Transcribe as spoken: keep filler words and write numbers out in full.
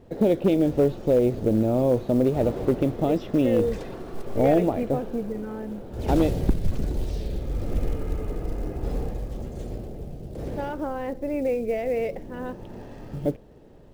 I could have came in first place, but no, somebody had to freaking punch me. Oh my god. I'm in. Haha, Anthony didn't get it. Huh? Okay.